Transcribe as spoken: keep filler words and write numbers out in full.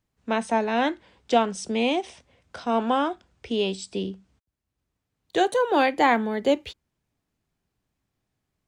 مثلا جان سمیت، کاما، پی اچ دی. دو تا مورد در مورد پی